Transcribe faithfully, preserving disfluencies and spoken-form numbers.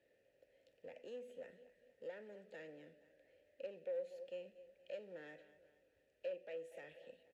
La isla, la montaña, el bosque, el mar, el paisaje.